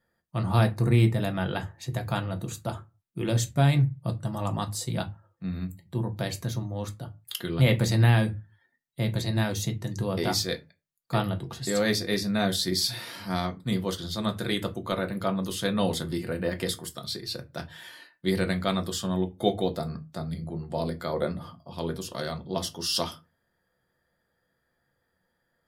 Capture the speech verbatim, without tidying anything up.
on haettu riitelemällä sitä kannatusta ylöspäin, ottamalla matsia mm-hmm. turpeesta sun muusta. Kyllä. Niin eipä se näy, eipä se näy sitten tuota ei se, kannatuksessa. Joo, ei se, ei se näy siis, äh, niin voisiko sen sanoa, että riitapukareiden kannatus ei nouse vihreiden ja keskustan siis, että vihreiden kannatus on ollut koko tämän, tämän niin kuin vaalikauden hallitusajan laskussa.